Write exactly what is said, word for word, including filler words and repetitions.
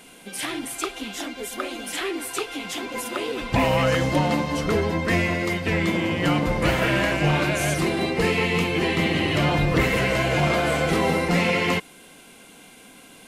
Time is ticking, Trump is waiting. Time is ticking, Trump is waiting. I want to be the American. Wants to be the American.